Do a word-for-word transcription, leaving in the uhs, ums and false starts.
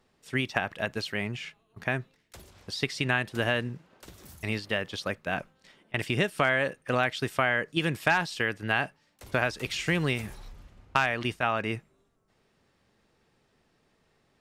three tapped at this range. Okay, a sixty-nine to the head, and he's dead just like that. And if you hit fire it, it'll actually fire even faster than that, so it has extremely high lethality.